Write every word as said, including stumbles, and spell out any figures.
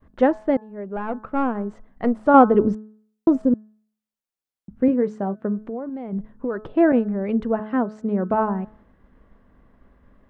Just then he heard loud cries, and saw that it was to free herself from four men who were carrying her into a house nearby.